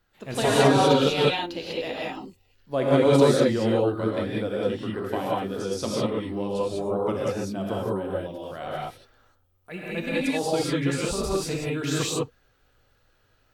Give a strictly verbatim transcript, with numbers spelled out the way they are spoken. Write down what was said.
The and player so can take it down. Like, like most of the old work, I think that you could find that somebody who loves horror but has never read Lovecraft. I, I think it's also you're just supposed to say you're just